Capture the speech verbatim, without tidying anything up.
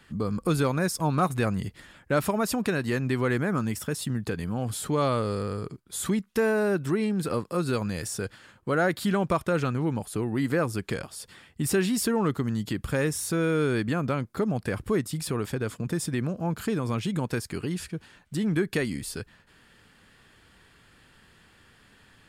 album Otherness en mars dernier. La formation canadienne dévoilait même un extrait simultanément, soit euh, Sweet Dreams of Otherness. Voilà qu'il en partage un nouveau morceau, Reverse the Curse. Il s'agit, selon le communiqué presse, euh, eh bien, d'un commentaire poétique sur le fait d'affronter ces démons ancrés dans un gigantesque riff digne de Caius.